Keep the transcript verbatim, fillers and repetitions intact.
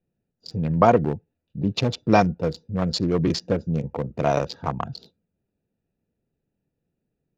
Sin embargo, dichas plantas no han sido vistas ni encontradas jamás.